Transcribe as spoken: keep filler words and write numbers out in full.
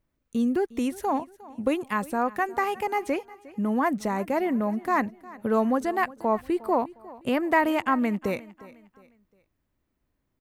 ᱤᱧ ᱫᱚ ᱛᱤᱥᱦᱚᱸ ᱵᱟᱹᱧ ᱟᱥᱟᱣᱟᱠᱟᱱ ᱛᱟᱦᱮᱸ ᱠᱟᱱᱟ ᱡᱮ ᱱᱚᱶᱟ ᱡᱟᱭᱜᱟ ᱨᱮ ᱱᱚᱝᱠᱟᱱ ᱨᱚᱢᱚᱡᱟᱱᱟᱜ ᱠᱚᱯᱷᱤ ᱠᱚ ᱮᱢ ᱫᱟᱲᱮᱭᱟᱜᱼᱟ ᱢᱮᱱᱛᱮ !